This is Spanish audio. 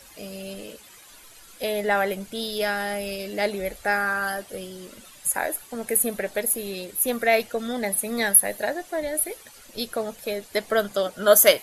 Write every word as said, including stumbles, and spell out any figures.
eh, eh, la valentía, eh, la libertad, eh, ¿sabes? Como que siempre persigue, siempre hay como una enseñanza detrás, se podría decir, y como que de pronto, no sé,